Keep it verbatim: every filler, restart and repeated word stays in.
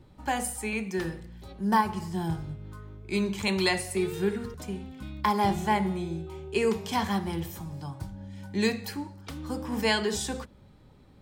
Passer de Magnum, une crème glacée veloutée à la vanille et au caramel fondant, le tout recouvert de chocolat.